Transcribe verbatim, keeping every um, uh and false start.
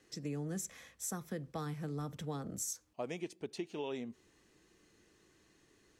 to the illness suffered by her loved ones. I think it's particularly important